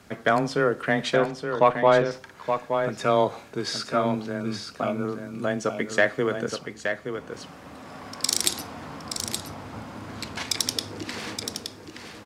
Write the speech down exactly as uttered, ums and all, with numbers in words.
like balancer or crankshaft clockwise, clockwise until this until comes and this comes and lines up exactly with this. Exactly with this.